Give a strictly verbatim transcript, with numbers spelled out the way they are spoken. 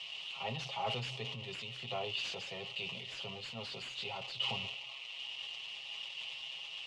Eines Tages bitten wir Sie vielleicht, dasselbe gegen Extremismus, das Dschihad zu tun.